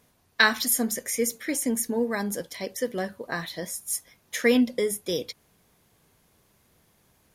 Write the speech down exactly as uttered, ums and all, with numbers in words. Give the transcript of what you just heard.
After some success pressing small runs of tapes of local artists, Trend Is Dead!